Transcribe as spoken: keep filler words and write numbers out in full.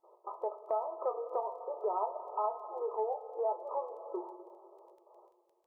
certains comme étant égales à un numéro et à zéro virgule six.